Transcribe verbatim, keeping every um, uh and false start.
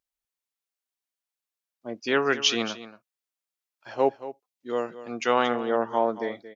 My dear Regina, I hope you're enjoying your holiday.